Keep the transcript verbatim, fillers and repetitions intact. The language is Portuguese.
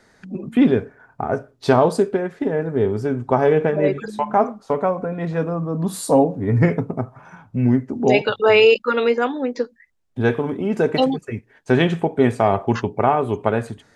Filha, ah, tchau C P F L, velho. Você carrega com a Vai, energia só com a, só com a energia do, do, do sol, velho. Muito bom. vai vai economizar muito. Já economi- Isso é que, Eu tipo não- assim, se a gente for pensar a curto prazo, parece.